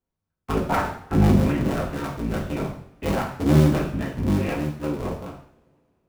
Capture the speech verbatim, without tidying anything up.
El parc, en el moment de la seva fundació, era un dels més moderns d'Europa.